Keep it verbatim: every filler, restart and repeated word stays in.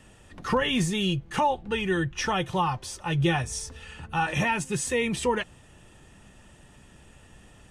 crazy cult leader Triclops, I guess, uh, has the same sort of